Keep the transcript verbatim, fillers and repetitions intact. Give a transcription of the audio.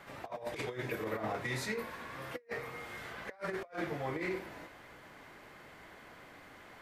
από αυτό που έχετε προγραμματίσει και κάντε πάλι υπομονή.